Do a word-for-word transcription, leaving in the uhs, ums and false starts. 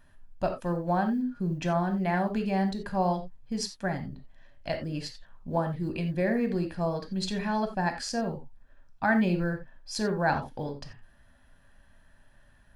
but for one whom John now began to call his friend, at least one who invariably called Mister Halifax so, our neighbour Sir Ralph Oldtower.